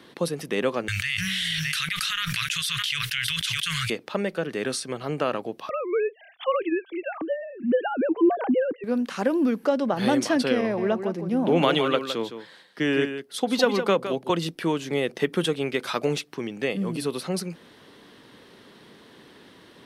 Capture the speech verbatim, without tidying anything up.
퍼센트 내려갔는데 가격 하락 맞춰서 기업들도 적정하게 판매가를 내렸으면 한다라고 바... 지금 다른 물가도 만만치 않게 네, 올랐거든요. 너무 많이 올랐죠. 그, 그 소비자 물가 먹거리 지표 중에 대표적인 게 가공식품인데 음. 여기서도 상승